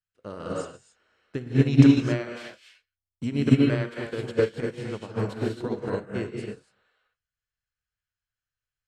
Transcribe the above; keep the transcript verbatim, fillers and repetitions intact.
uh, then you need to match. You need to match what the expectations of a high school program is.